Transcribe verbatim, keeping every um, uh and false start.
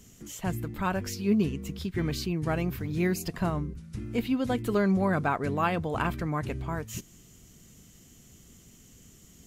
has the products you need to keep your machine running for years to come. If you would like to learn more about reliable aftermarket parts,